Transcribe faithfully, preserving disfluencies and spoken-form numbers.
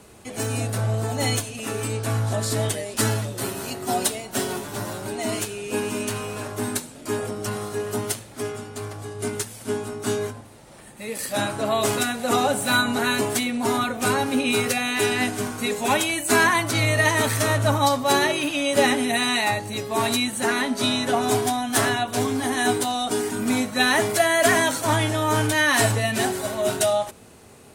خدا خدا زمهتی مار و میره تیفای زنجیره خدا ویره تیفای زنجیر آقا نبو نبا میدد در خاینانه دن خدا